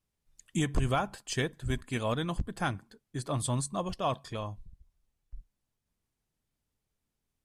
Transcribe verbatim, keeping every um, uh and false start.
Ihr Privatjet wird gerade noch betankt, ist ansonsten aber startklar.